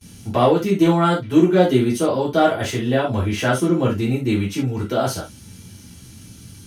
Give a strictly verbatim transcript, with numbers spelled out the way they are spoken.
बावती देवळांत दुर्गा देवीचो अवतार आशिल्ल्या महिशासूरमर्दिनी देवीची मूर्त आसा.